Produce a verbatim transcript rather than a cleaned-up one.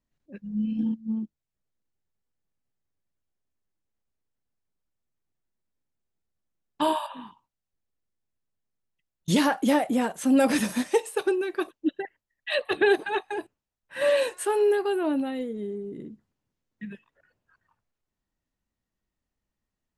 うーん。あ、いやいやいや、そんなことない、そんなことない。そんなことはないけど。